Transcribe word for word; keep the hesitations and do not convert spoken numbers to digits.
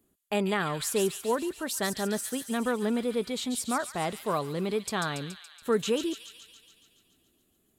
And now, save forty percent on the Sleep Number limited edition smart bed for a limited time. For J D